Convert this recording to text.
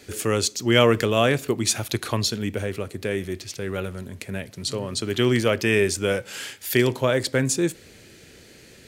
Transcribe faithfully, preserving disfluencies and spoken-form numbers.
For us, we are a Goliath, but we have to constantly behave like a David to stay relevant and connect and so on. So they do all these ideas that feel quite expensive.